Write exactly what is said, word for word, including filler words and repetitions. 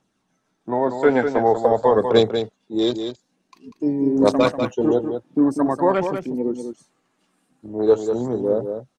Ну, вот сегодня самого самотора тренинг есть. Ты, а так ничего нет. Ты у самотора сейчас тренируешься? Ну, я же с ними, да.